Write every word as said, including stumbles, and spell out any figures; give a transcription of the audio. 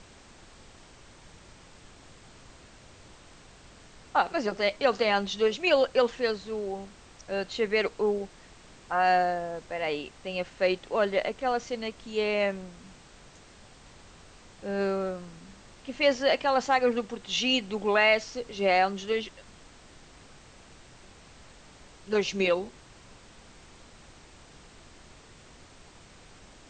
Ah, mas ele tem, ele tem anos dois mil. Ele fez o. ah, deixa eu ver o. Ah, espera aí. Tenha feito. Olha, aquela cena que é. hum, que fez aquelas sagas do Protegido, do Glass. Já é anos dois, dois mil.